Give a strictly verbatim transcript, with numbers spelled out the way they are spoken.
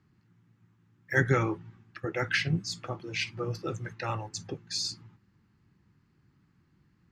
Ergo Productions published both of MacDonald's books.